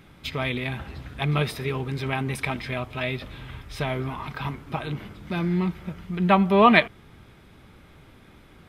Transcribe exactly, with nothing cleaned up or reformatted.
Australia, and most of the organs around this country I played, so I can't put a um, number on it.